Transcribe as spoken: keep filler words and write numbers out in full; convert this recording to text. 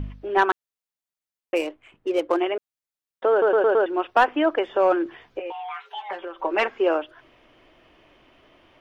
una manera de ver y de poner en todo, todo, todo el mismo espacio, que son eh, las tiendas, los comercios,